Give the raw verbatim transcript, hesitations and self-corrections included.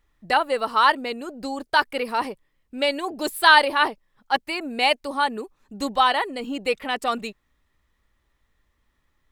ਦਾ ਵਿਵਹਾਰ ਮੈਨੂੰ ਦੂਰ ਧੱਕ ਰਿਹਾ ਹੈ। ਮੈਨੂੰ ਗੁੱਸਾ ਆ ਰਿਹਾ ਹੈ ਅਤੇ ਮੈਂ ਤੁਹਾਨੂੰ ਦੁਬਾਰਾ ਨਹੀਂ ਦੇਖਣਾ ਚਾਹੁੰਦੀ!